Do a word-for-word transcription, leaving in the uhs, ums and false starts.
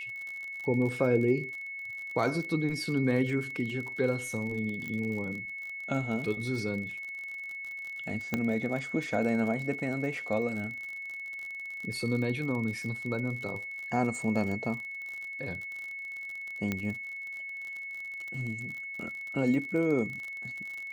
Como eu falei, quase todo o ensino médio eu fiquei de recuperação em, em um ano. Aham. Todos os anos. A ensino médio é mais puxado, ainda mais dependendo da escola, né? Ensino médio não, no ensino fundamental. Ah, no fundamental? É. Entendi. Ali pro...